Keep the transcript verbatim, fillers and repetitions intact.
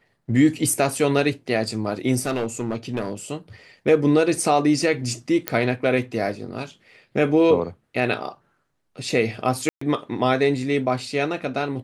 Büyük istasyonlara ihtiyacın var. İnsan olsun, makine olsun. Ve bunları sağlayacak ciddi kaynaklara ihtiyacın var. Ve bu Doğru. yani a- şey asteroid ma- madenciliği başlayana kadar